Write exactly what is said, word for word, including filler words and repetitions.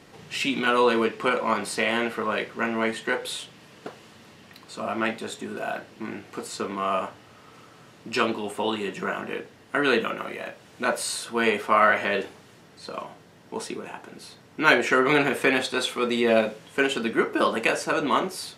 sheet metal they would put on sand for like runway strips. So I might just do that and put some uh, jungle foliage around it. I really don't know yet. That's way far ahead, so we'll see what happens. I'm not even sure we're going to finish this for the uh, finish of the group build. I got seven months.